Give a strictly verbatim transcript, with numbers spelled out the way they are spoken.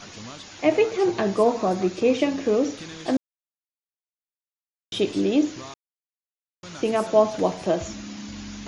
Every time I go for a vacation cruise, I ship leaves Singapore's waters.